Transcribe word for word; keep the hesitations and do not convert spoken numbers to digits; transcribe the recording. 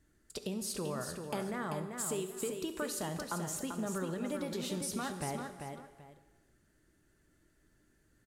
In store. In store. And now, and now save fifty percent on the Sleep Number limited edition smart bed.